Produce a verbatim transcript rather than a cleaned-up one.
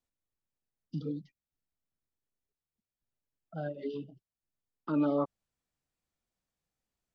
أي. أنا